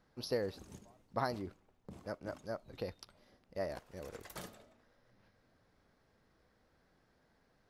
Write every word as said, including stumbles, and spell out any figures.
Stairs. Behind you. Nope, nope, nope. Okay. Yeah, yeah, yeah, whatever.